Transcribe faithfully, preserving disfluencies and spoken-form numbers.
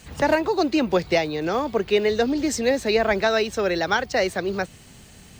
Se arrancó con tiempo este año, ¿no? Porque en el dos mil diecinueve se había arrancado ahí sobre la marcha, esa misma